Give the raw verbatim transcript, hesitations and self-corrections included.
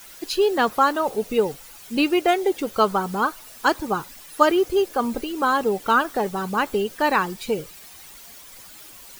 પછી નફાનો ઉપયોગ ડિવિડન્ડ ચૂકવવામાં અથવા ફરીથી કંપનીમાં રોકાણ કરવા માટે કરાય છે.